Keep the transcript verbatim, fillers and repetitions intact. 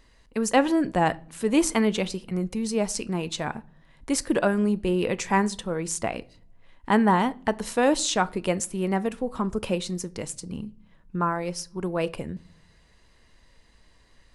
It was evident that, for this energetic and enthusiastic nature, this could only be a transitory state, and that, at the first shock against the inevitable complications of destiny, Marius would awaken.